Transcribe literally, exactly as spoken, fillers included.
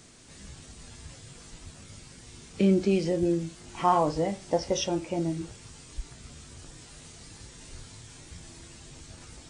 in diesem Hause, das wir schon kennen.